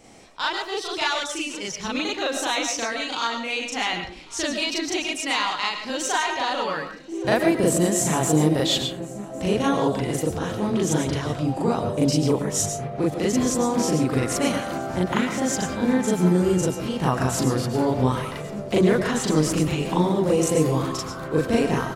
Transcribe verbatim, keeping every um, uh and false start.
Unofficial Galaxies is coming to COSI starting on May tenth, so get your tickets now at cosi dot org. Every business has an ambition. PayPal Open is the platform designed to help you grow into yours. With business loans so you can expand and access to hundreds of millions of PayPal customers worldwide. And your customers can pay all the ways they want with PayPal.